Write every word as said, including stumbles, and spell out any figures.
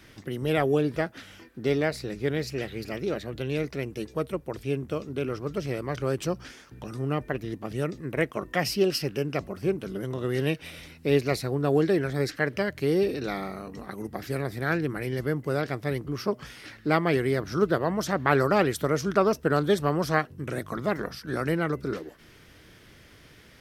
Primera vuelta de las elecciones legislativas. Ha obtenido el treinta y cuatro por ciento de los votos y además lo ha hecho con una participación récord, casi el setenta por ciento. El domingo que viene es la segunda vuelta y no se descarta que la agrupación nacional de Marine Le Pen pueda alcanzar incluso la mayoría absoluta. Vamos a valorar estos resultados, pero antes vamos a recordarlos. Lorena López Lobo.